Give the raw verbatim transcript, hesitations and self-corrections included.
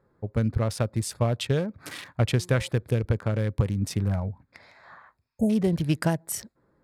pentru a satisface aceste așteptări pe care părinții le au. Cum identificați